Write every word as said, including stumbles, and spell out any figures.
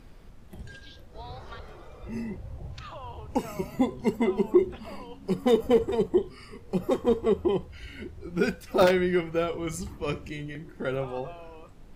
Oh no! Oh, no. The timing of that was fucking incredible. Oh.